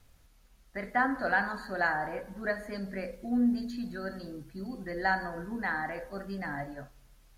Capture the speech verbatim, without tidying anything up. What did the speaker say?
Pertanto l'anno solare dura sempre undici giorni in più dell'anno lunare ordinario.